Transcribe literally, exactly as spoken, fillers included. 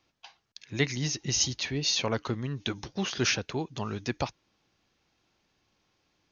L'église est située sur la commune de Brousse-le-Château, dans le département français de l'Aisne.